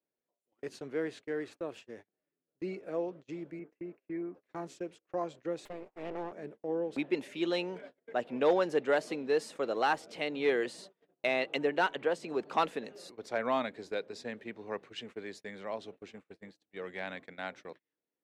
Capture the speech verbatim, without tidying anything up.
It's some very scary stuff, shit. The L G B T Q concepts, cross-dressing, anal and oral. We've been feeling like no one's addressing this for the last ten years, and, and they're not addressing it with confidence. What's ironic is that the same people who are pushing for these things are also pushing for things to be organic and natural.